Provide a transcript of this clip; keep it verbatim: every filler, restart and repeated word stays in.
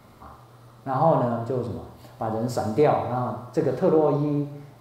然后呢就什么把人闪掉，然后这个特洛伊